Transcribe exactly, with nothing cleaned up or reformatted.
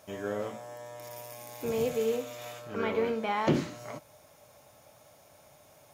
You grow up? Maybe. Am I doing bad?